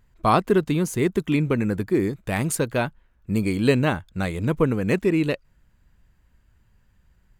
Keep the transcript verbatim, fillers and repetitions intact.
பாத்திரத்தையும் சேத்து clean பண்ணுனதுக்கு thanks அக்கா, நீங்க இல்லைன்னா நான் என்ன பண்ணுவேன்னே தெரியல.